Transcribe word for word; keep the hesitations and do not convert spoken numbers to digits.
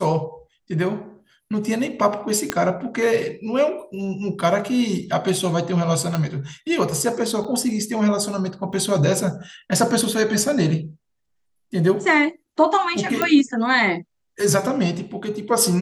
só, entendeu? Não tinha nem papo com esse cara, porque não é um, um, um cara que a pessoa vai ter um relacionamento. E outra, se a pessoa conseguisse ter um relacionamento com uma pessoa dessa, essa pessoa só ia pensar nele, Isso entendeu? é totalmente Porque, egoísta, não é? exatamente, porque, tipo assim,